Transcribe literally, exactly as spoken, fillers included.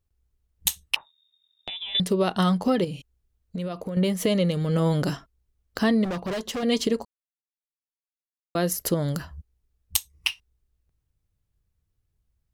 Abantu ba Ankole nibakunda enseenene munonga kandi nibakora kyona ekiri bazitunga.